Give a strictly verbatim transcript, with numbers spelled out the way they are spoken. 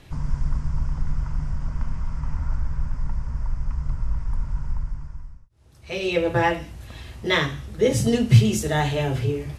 Hey everybody. Now, this new piece that I have here